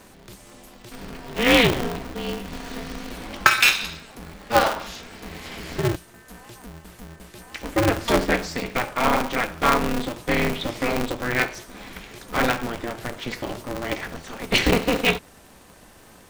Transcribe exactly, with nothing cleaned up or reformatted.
She's got a great appetite.